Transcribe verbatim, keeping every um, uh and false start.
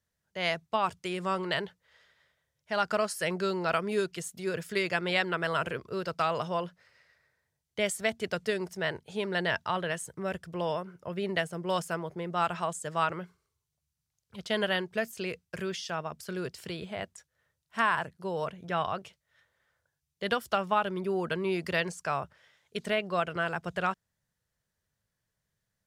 Det är party i vagnen. Hela karossen gungar och mjukisdjur flyger med jämna mellanrum utåt alla håll. Det är svettigt och tungt men himlen är alldeles mörkblå och vinden som blåser mot min bara hals är varm. Jag känner en plötslig rush av absolut frihet. Här går jag. Det doftar varm jord och ny grönska i trädgårdarna eller på terrassen.